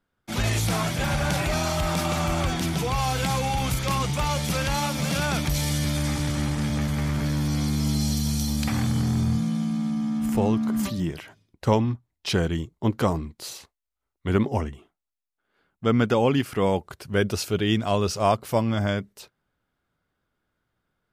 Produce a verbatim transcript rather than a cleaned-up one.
Wees nog never young. Våra ord ska allt förändra. Folge vier. Tom, Jerry und Gans. Mit dem Olli. Wenn man den Olli fragt, wenn das für ihn alles angefangen hat,